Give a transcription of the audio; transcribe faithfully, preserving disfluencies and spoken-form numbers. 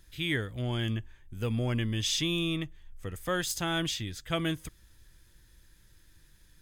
here on The Morning Machine. For the first time, she is coming through.